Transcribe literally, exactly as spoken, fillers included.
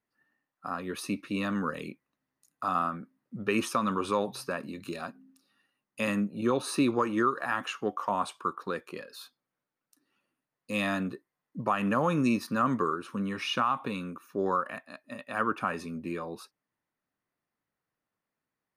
uh, your C P M rate um, based on the results that you get, and you'll see what your actual cost per click is. And by knowing these numbers, when you're shopping for a- a- advertising deals,